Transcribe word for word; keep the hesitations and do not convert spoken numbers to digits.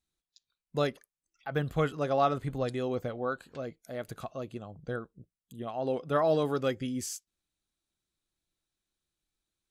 like I've been pushed, like a lot of the people I deal with at work, like I have to call, like, you know, they're, you know, all over, they're all over like the East